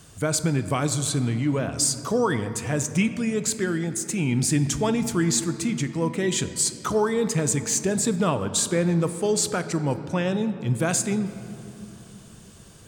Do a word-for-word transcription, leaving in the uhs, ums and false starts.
Investment Advisors in the U S, Corient has deeply experienced teams in twenty-three strategic locations. Corient has extensive knowledge spanning the full spectrum of planning, investing,